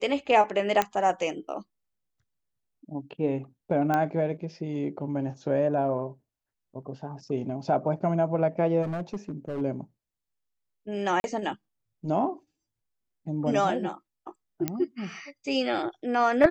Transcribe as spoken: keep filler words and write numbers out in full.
tenés que aprender a estar atento. Ok, pero nada que ver que si con Venezuela o, o cosas así, ¿no? O sea, puedes caminar por la calle de noche sin problema, No, eso no. ¿no? En Buenos No, Aires, no. ¿no? Sí, no, no, no